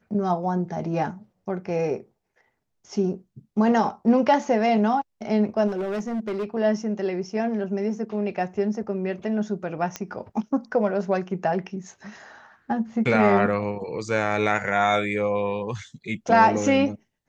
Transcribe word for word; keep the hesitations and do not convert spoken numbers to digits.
no aguantaría, porque sí, bueno, nunca se ve, ¿no? En- cuando lo ves en películas y en televisión, los medios de comunicación se convierten en lo súper básico, como los walkie-talkies. Así que, Claro, o sea, la radio y todo claro, lo demás. sí,